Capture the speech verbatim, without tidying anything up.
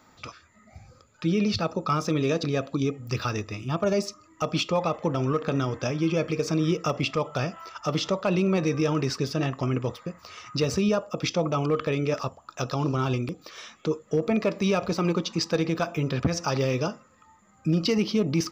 तो ये लिस्ट आपको कहाँ से मिलेगा, चलिए आपको ये दिखा देते हैं। यहाँ पर गाइस अप स्टॉक आपको डाउनलोड करना होता है। ये जो एप्लीकेशन है ये अप स्टॉक का है। अप स्टॉक का लिंक मैं दे दिया हूँ डिस्क्रिप्शन एंड कमेंट बॉक्स पे। जैसे ही आप अप स्टॉक डाउनलोड करेंगे, आप अकाउंट बना लेंगे, तो ओपन करते ही आपके सामने कुछ इस तरीके का इंटरफेस आ जाएगा। नीचे देखिए डिस्क